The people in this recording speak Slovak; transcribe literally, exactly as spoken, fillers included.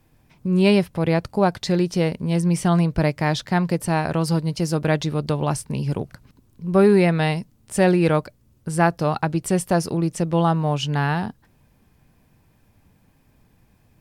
Nie je v poriadku, ak čelíte nezmyselným prekážkam, keď sa rozhodnete zobrať život do vlastných rúk. Bojujeme celý rok za to, aby cesta z ulice bola možná.